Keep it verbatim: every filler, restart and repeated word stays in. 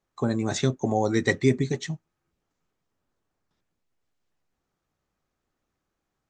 con animación como Detective Pikachu.